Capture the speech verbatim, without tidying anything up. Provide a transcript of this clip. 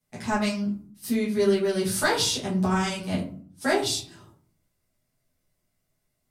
having food really, really fresh and buying it fresh,